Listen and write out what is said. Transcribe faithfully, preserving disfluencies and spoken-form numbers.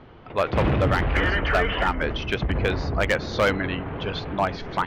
like top of the rankings in terms of damage, just because I get so many just nice flank